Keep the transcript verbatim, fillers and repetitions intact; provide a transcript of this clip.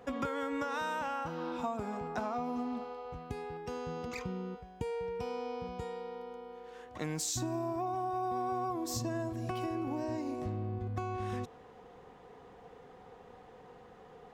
Burn my heart out, and so sadly can't wait.